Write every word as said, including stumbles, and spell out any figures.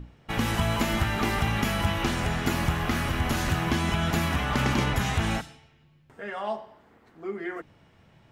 Hey all, Lou here with